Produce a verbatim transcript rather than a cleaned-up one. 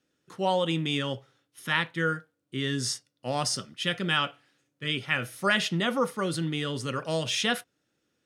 quality meal. Factor is awesome. Check them out. They have fresh, never frozen meals that are all chef